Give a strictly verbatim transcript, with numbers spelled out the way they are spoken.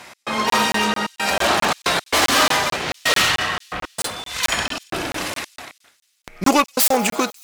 Nous repassons du côté